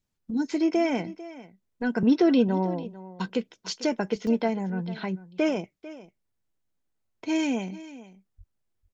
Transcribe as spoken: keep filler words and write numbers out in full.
お祭りで、なんか緑のバケツ、ちっちゃいバケツみたいなのに入って、で、